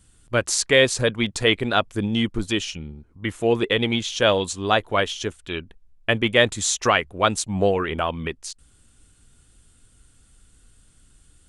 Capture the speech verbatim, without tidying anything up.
But scarce had we taken up the new position before the enemy's shells likewise shifted and began to strike once more in our midst.